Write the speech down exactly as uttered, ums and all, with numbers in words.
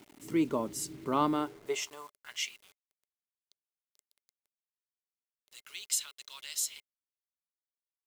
three gods, Brahma, Vishnu, and Shiva. The Greeks had the goddess